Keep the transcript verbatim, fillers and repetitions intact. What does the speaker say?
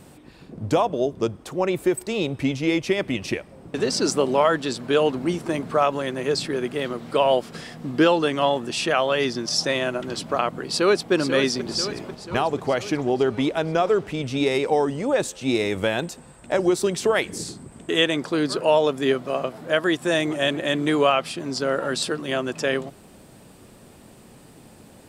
double the twenty fifteen P G A Championship. This is the largest build, we think, probably in the history of the game of golf, building all of the chalets and stand on this property. So it's been amazing to see. Now the question, will there be another P G A or U S G A event at Whistling Straits? It includes all of the above. Everything and, and new options are, are certainly on the table.